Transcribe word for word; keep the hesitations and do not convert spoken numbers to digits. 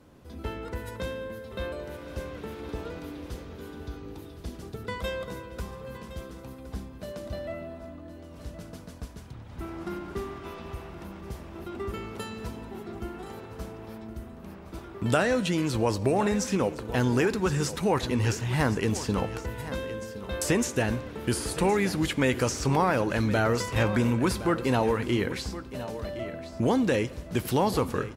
Diogenes was born in Sinope and lived with his torch in his hand in Sinope. Since then, his stories which make us smile embarrassed have been whispered in our ears. One day, the philosopher